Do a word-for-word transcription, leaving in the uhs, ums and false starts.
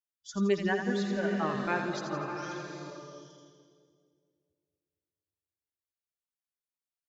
Són més llargues que els radis tous.